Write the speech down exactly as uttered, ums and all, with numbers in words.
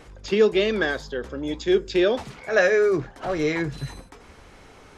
Teal Game Master from YouTube. Teal. Hello. How are you?